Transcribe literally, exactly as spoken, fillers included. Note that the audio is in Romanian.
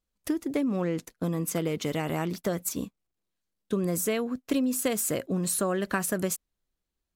atât de mult în înțelegerea realității. Dumnezeu trimisese un sol ca să vestească